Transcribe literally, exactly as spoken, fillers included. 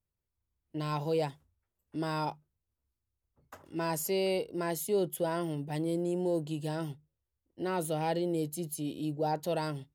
n'ahụ ya ma ma si ma si otu ahụ banye n'ime ogige ahụ na-azọgharị n'etiti igwe atụrụ ahụ.